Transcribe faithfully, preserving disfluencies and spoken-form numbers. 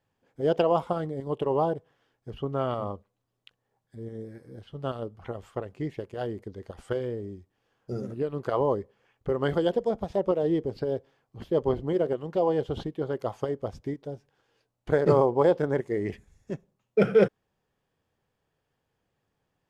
Ella trabaja en, en otro bar, es una, eh, es una fra- franquicia que hay que- de café y bueno, yo nunca voy. Pero me dijo, ya te puedes pasar por allí. Pensé, hostia, pues mira, que nunca voy a esos sitios de café y pastitas, pero voy a tener que ir.